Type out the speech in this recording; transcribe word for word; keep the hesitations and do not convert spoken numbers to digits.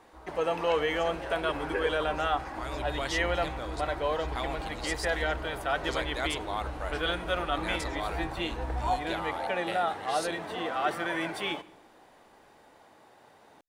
ఈ పదంలో వేగవంతంగా ముందుకు వెళ్ళాలన్నా అది కేవలం మన గౌరవ ముఖ్యమంత్రి కేసీఆర్ గారితో సాధ్యమని చెప్పి ప్రజలందరూ నమ్మి విశ్వసించి ఈరోజు ఎక్కడ వెళ్ళినా ఆదరించి ఆశీర్వదించి